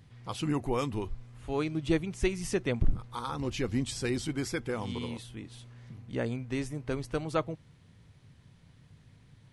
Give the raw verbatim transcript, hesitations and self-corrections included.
Assumiu quando? Foi no dia vinte e seis de setembro. Ah, no dia vinte e seis de setembro. Isso, isso. E aí, desde então, estamos acompanhando.